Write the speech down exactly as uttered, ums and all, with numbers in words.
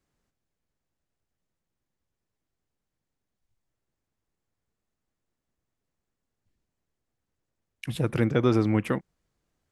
O sea, treinta y dos es mucho.